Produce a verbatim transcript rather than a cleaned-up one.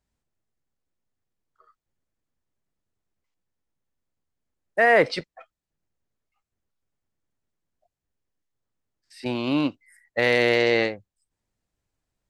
É, tipo, sim. É,